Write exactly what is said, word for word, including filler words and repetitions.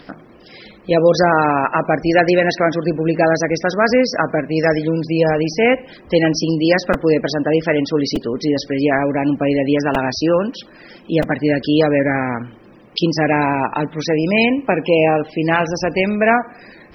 Llavors, a, a partir de divendres que van sortir publicades aquestes bases, a partir de dilluns dia disset, tenen cinc dies per poder presentar diferents sol·licituds i després hi haurà un parell de dies d'al·legacions i a partir d'aquí a veure quin serà el procediment, perquè al finals de setembre